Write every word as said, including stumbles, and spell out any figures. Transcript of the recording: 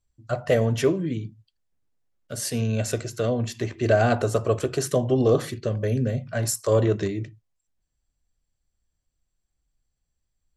Até onde eu vi. Assim, essa questão de ter piratas, a própria questão do Luffy também, né? A história dele.